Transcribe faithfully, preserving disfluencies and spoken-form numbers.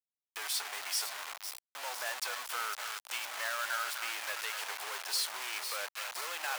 there's some maybe some momentum for the Mariners, being that they could avoid the sweep, but really not